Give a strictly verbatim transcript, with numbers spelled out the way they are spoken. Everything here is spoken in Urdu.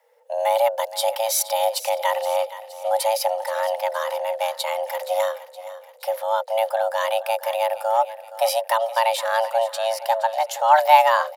میرے بچے کے اسٹیج کے ڈر نے مجھے اس امکان کے بارے میں بے چین کر دیا کہ وہ اپنے گلوکاری کے کریئر کو کسی کم پریشان کن چیز کے بدلے چھوڑ دے گا۔